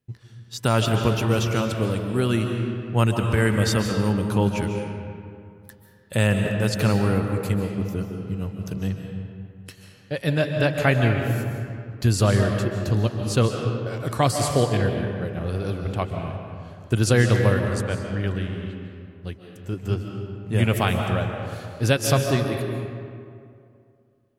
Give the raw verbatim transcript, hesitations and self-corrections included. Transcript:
staged at a bunch of restaurants, but like really wanted to bury myself in Roman culture. And that's kind of where we came up with the, you know, with the name. And that, that kind of desire to, to learn. So across this whole interview right now, as we've been talking about, the desire to learn has been really like the, the yeah. unifying thread. Is that something, like,